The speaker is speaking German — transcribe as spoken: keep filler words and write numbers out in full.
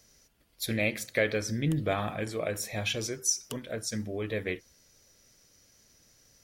Zunächst galt das Minbar also als Herrschersitz und als Symbol der Welt.